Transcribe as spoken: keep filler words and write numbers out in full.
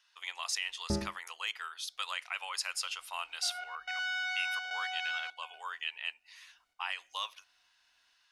living in Los Angeles covering the Lakers, but like I've always had such a fondness for, you know, being from Oregon, and I love Oregon, and I loved